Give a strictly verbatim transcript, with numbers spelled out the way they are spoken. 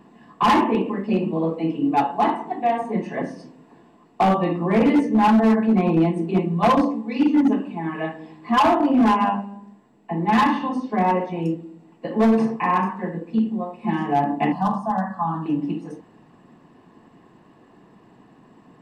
I think we're capable of thinking about what's in the best interest of the greatest number of Canadians in most regions of Canada. How do we have a national strategy that looks after the people of Canada and helps our economy and keeps us